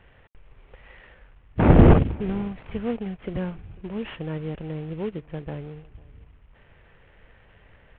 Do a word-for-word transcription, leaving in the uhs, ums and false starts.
Но сегодня у тебя больше, наверное, не будет заданий.